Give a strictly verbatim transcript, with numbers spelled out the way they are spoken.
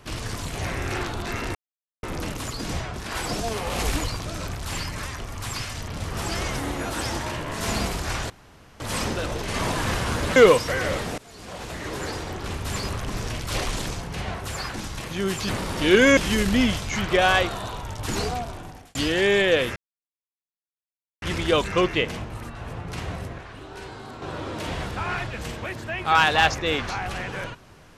You, you, you need tree guy. Yeah. Give me your cookie. Time to switch things. All right, last stage.